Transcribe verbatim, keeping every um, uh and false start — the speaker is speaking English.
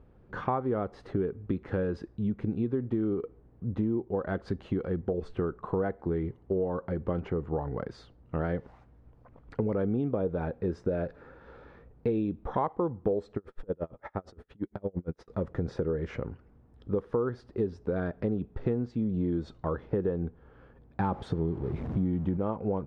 caveats to it, because you can either do do or execute a bolster correctly or a bunch of wrong ways. All right. And what I mean by that is that a proper bolster fit up has a few elements of consideration. The first is that any pins you use are hidden absolutely. You do not want